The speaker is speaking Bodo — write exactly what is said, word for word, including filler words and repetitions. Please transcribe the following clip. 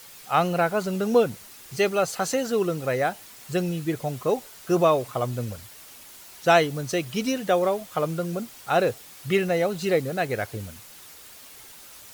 आं रागा जोंदोंमोन जेब्ला सासे जौ लोंग्राया जोंनि बिरखंखौ गोबाव खालामदोंमोन, जाय मोनसे गिदिर दावराव खालामदोंमोन आरो बिरनायाव जिरायनो नागिराखैमोन।